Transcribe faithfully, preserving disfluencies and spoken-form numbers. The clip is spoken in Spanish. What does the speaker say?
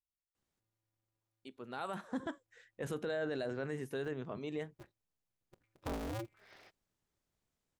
Y pues nada, es otra de las grandes historias de mi familia.